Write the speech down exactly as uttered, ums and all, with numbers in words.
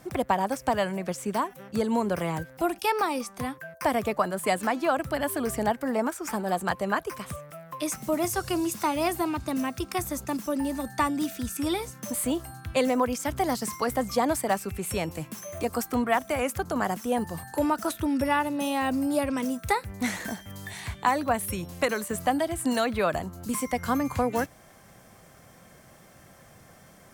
Preparados para la universidad y el mundo real. ¿Por qué, maestra? Para que cuando seas mayor puedas solucionar problemas usando las matemáticas. ¿Es por eso que mis tareas de matemáticas se están poniendo tan difíciles? Sí. El memorizarte las respuestas ya no será suficiente. Y acostumbrarte a esto tomará tiempo. ¿Cómo acostumbrarme a mi hermanita? Algo así. Pero los estándares no lloran. Visita Common Core Work.